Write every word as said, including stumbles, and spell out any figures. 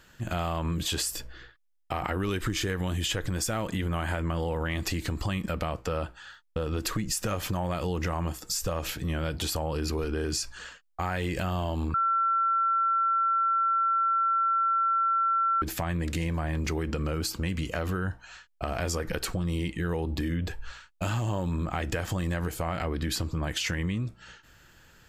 Um, it's just, uh, I really appreciate everyone who's checking this out, even though I had my little ranty complaint about the, the, the tweet stuff and all that little drama th- stuff. You know, that just all is what it is. I, um, would find the game I enjoyed the most, maybe ever, uh, as like a twenty-eight year old dude. Um, I definitely never thought I would do something like streaming.